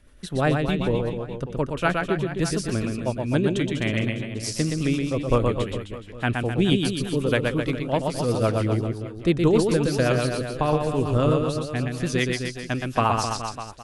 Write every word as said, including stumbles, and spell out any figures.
While people, the protracted discipline of military training is simply a purgatory, and for weeks before the recruiting officers are due, they dose themselves with powerful herbs and physics and fasts.